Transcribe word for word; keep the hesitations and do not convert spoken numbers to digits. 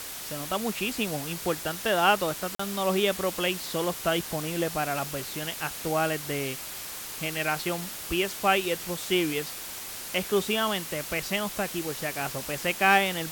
Se nota muchísimo. Importante dato, esta tecnología de ProPlay solo está disponible para las versiones actuales de generación P S cinco y Xbox Series. Exclusivamente, P C no está aquí por si acaso. P C cae en el